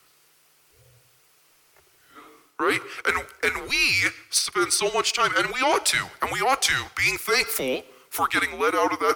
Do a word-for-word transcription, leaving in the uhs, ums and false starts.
Right? And and we spend so much time, and we ought to, and we ought to, being thankful for getting let out of that